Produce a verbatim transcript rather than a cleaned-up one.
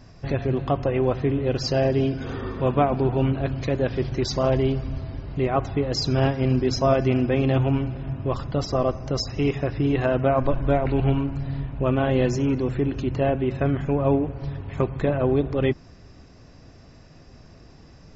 في القطع وفي الإرسال، وبعضهم أكد في اتصال لعطف أسماء بصاد بينهم، واختصر التصحيح فيها بعض بعضهم. وما يزيد في الكتاب فامح أو حك أو اضرب.